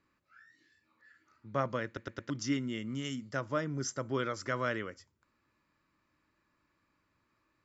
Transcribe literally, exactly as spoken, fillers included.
баба это гудение ней давай мы с тобой разговаривать